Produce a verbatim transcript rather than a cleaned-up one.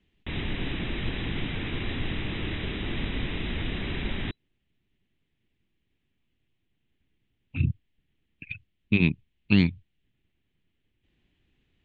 嗯嗯